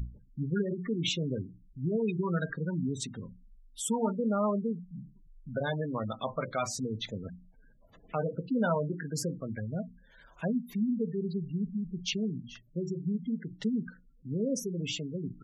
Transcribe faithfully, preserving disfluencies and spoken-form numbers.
இவ்வளவு இருக்க விஷயங்கள் ஏன் இதுவும் நடக்கிறதுன்னு யோசிக்கிறோம். ஸோ வந்து நான் வந்து பிராமின் வேண்டாம் அப்பர் காஸ்ட்னு வச்சுக்கோங்க, அதை பற்றி நான் வந்து கிரிட்டிசைஸ் பண்றேன்னா I feel that there is a duty to change, there is a duty to think. ஏன் சில விஷயங்கள்